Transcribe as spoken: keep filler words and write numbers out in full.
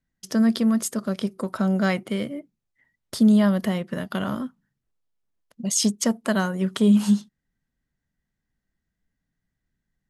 人の気持ちとか結構考えて気に病むタイプだから、知っちゃったら余計に